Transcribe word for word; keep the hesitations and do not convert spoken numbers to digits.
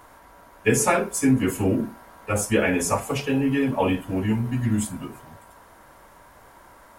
Deshalb sind wir froh, dass wir eine Sachverständige im Auditorium begrüßen dürfen.